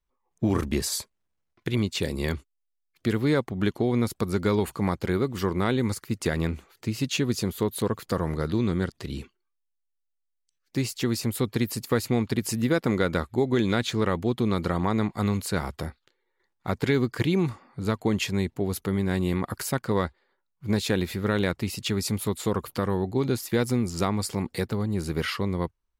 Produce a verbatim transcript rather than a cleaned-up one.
Урбис. Примечание. Впервые опубликовано с подзаголовком отрывок в журнале «Москвитянин» в тысяча восемьсот сорок втором году, номер три. В тысяча восемьсот тридцать восьмом — тридцать девятом годах Гоголь начал работу над романом «Аннунциата». Отрывок «Рим», законченный, по воспоминаниям Аксакова, в начале февраля тысяча восемьсот сорок второго года, связан с замыслом этого незавершенного